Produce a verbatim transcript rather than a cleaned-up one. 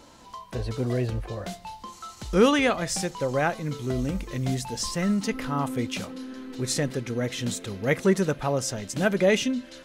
There's a good reason for it. Earlier I set the route in BlueLink and used the Send to Car feature, which sent the directions directly to the Palisades navigation